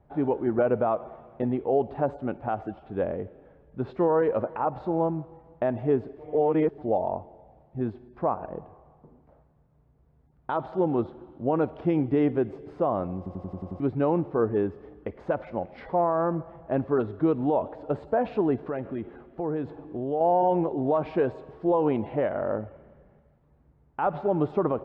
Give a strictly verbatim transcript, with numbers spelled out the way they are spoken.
what we read about in the Old Testament passage today, the story of Absalom and his only flaw, his pride. Absalom was one of King David's sons. He was known for his exceptional charm and for his good looks, especially, frankly, for his long, luscious, flowing hair. Absalom was sort of a